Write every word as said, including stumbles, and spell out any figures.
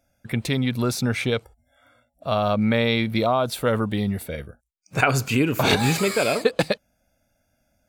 continued listenership. Uh, may the odds forever be in your favor. That was beautiful. Did you just make that up?